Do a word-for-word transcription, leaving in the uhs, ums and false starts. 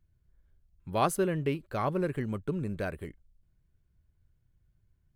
வாசலண்டை காவலர்கள் மட்டும் நின்றார்கள்.